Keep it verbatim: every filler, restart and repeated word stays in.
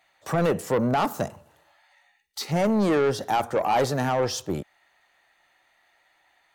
printed from nothing. Ten years after Eisenhower's speech,